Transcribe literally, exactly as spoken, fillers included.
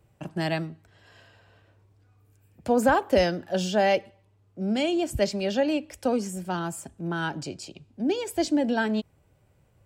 partnerem. Poza tym, że my jesteśmy, jeżeli ktoś z Was ma dzieci, my jesteśmy dla nich